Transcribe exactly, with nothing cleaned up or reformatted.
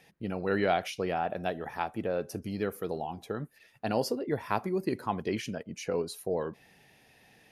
you know, where you're actually at, and that you're happy to to be there for the long term. And also that you're happy with the accommodation that you chose for